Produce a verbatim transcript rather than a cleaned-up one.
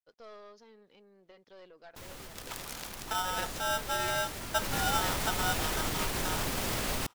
todos en, en dentro del hogar deberían tener.